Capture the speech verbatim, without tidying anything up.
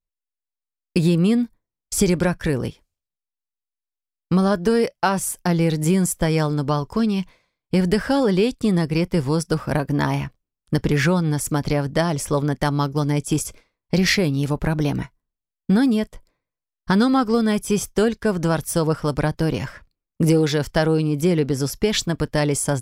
Емин Сереброкрылый. Молодой ас Алирдин стоял на балконе и вдыхал летний нагретый воздух Рагная, напряженно смотря вдаль, словно там могло найтись решение его проблемы. Но нет, оно могло найтись только в дворцовых лабораториях, где уже вторую неделю безуспешно пытались создать